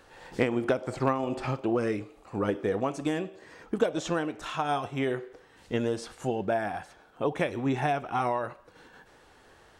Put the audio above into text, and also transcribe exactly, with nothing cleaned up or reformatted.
And we've got the throne tucked away right there. Once again, we've got the ceramic tile here in this full bath. Okay, we have our